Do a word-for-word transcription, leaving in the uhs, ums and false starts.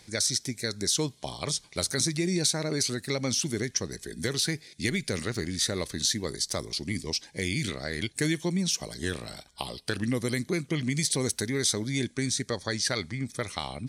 gasísticas de South Pars, las cancillerías árabes reclaman su derecho a defenderse y evitan referirse a la ofensiva de Estados Unidos e Israel que dio comienzo a la guerra. Al término del encuentro, el ministro de Exteriores saudí, el príncipe Faisal bin Farhan,